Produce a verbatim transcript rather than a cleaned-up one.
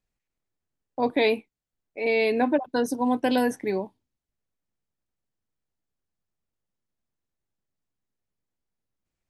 Ok. Eh, no, pero entonces, ¿cómo te lo describo?